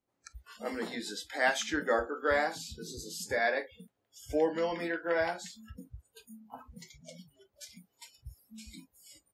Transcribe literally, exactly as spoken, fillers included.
I'm going to use this pasture darker grass. This is a static four millimeter grass.